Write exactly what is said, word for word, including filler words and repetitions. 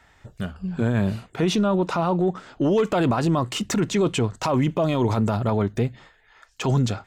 네. 네. 배신하고 다 하고 오월 달에 마지막 히트를 찍었죠. 다 윗방향으로 간다라고 할 때 저 혼자